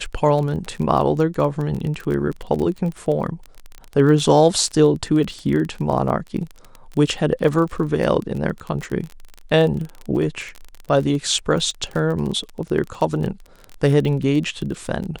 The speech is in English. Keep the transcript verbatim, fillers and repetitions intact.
Parliament to model their government into a republican form, they resolved still to adhere to monarchy, which had ever prevailed in their country, and which, by the express terms of their covenant, they had engaged to defend.